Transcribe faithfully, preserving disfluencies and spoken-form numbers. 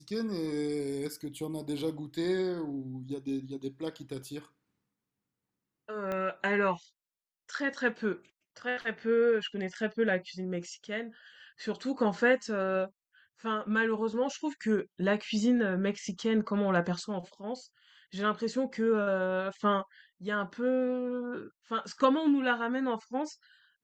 Mexicaine et est-ce que tu en as déjà goûté ou il y a des, il y a des plats qui t'attirent? Heu, alors, très, très peu. Très, très peu, je connais très peu la cuisine mexicaine. Surtout qu'en fait, heu, enfin, malheureusement, je trouve que la cuisine, heu, mexicaine, comme on l'aperçoit en France, j'ai l'impression que, heu, enfin, il y a un peu enfin, c comment on nous la ramène en France,